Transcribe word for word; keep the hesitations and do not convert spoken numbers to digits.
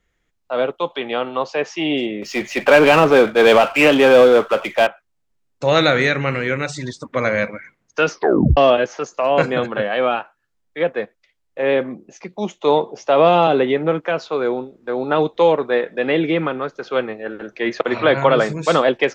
saber tu opinión. No sé si, si, si traes ganas de, de debatir el día de hoy, de platicar. Toda la vida, hermano, yo nací listo para la guerra. Eso es todo, eso es todo, mi hombre, ahí va. Fíjate, eh, es que justo estaba leyendo el caso de un, de un autor, de, de Neil Gaiman, ¿no? Este suene, el, el que hizo la película ah, de Coraline. Es... Bueno, el que,